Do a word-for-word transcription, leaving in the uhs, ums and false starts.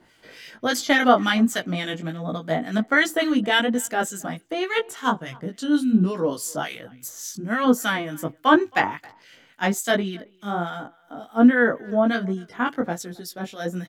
Let's chat about mindset management a little bit. And the first thing we got to discuss is my favorite topic, which is neuroscience. Neuroscience, a fun fact. I studied uh, uh, under one of the top professors who specialize in the